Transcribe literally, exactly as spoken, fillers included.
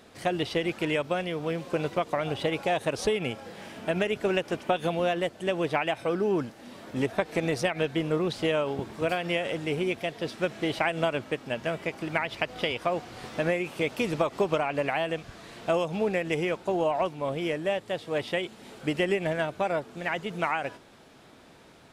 خلي الشريك الياباني ويمكن نتوقع أنه شريك آخر صيني. أمريكا ولا تتفهم ولا تلوج على حلول لفك النزاع ما بين روسيا وأوكرانيا اللي هي كانت تسبب في إشعال نار الفتنة. دونك ما عادش حتى شيء خوف. أمريكا كذبة كبرى على العالم، أوهمونا اللي هي قوة عظمى وهي لا تسوى شيء، بدليل أنها فرت من عديد معارك.